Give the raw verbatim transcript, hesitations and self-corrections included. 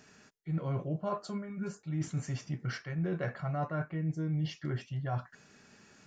In Europa zumindest ließen sich die Bestände der Kanadagänse nicht durch die Jagd